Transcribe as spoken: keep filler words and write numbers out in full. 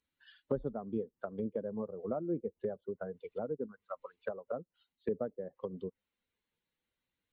Por eso también, también queremos regularlo y que esté absolutamente claro y que nuestra policía local sepa que es conducta.